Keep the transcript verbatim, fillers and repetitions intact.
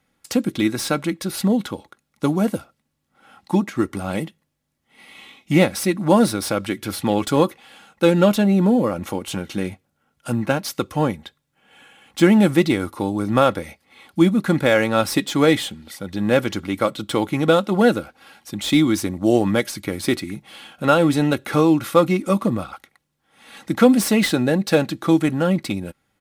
typically the subject of small talk, the weather. Gut replied, "Yes, it was a subject of small talk, though not any more, unfortunately. And that's the point. During a video call with Mabe, we were comparing our situations and inevitably got to talking about the weather, since she was in warm Mexico City and I was in the cold, foggy Uckermark. The conversation then turned to COVID nineteen